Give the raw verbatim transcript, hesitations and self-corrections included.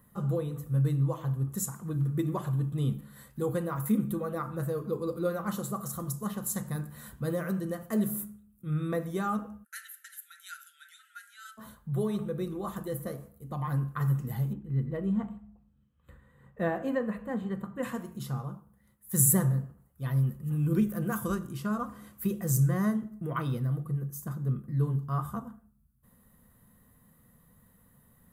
بوينت ما بين واحد والتسعة بين واحد واثنين. لو كنا فهمتوا أنا مثلا لو, لو أنا عشرة ناقص خمسة عشر سكند معناه عندنا ألف مليار ألف ألف مليار أو مليون مليار بوينت ما بين واحد إلى اثنين، طبعا عدد لا نهائي. آه إذا نحتاج إلى تقدير هذه الإشارة في الزمن، يعني نريد أن نأخذ هذه الإشارة في أزمان معينة. ممكن نستخدم لون آخر.